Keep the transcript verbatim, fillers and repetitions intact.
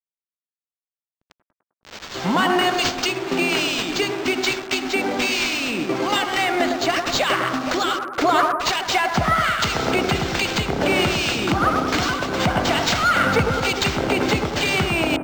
My name is Chicky, Chicky, Chicky, Chicky. My name is Cha Cha, Clock, Clock, Cha Cha Cha. Chicky, Chicky, Chicky, Clock, Clock, Cha Cha Cha. Chicky, Chicky, Chicky.